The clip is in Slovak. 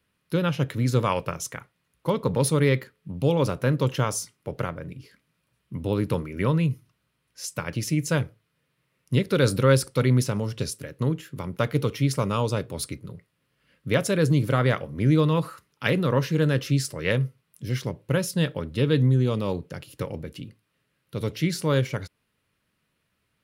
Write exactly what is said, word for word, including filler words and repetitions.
Tu je naša kvízová otázka. Koľko bosoriek bolo za tento čas popravených? Boli to milióny? Státisíce? Niektoré zdroje, s ktorými sa môžete stretnúť, vám takéto čísla naozaj poskytnú. Viaceré z nich vravia o miliónoch a jedno rozšírené číslo je, že šlo presne o deväť miliónov takýchto obetí. Toto číslo je však